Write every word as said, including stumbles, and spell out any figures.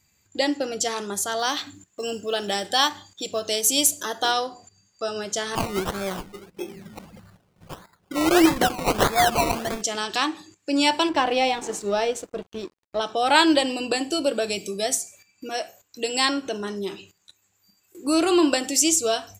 dan pemecahan masalah, pengumpulan data, hipotesis, atau pemecahan masalah. Guru membantu juga dalam merencanakan penyiapan karya yang sesuai seperti laporan dan membantu berbagai tugas dengan temannya. Guru membantu siswa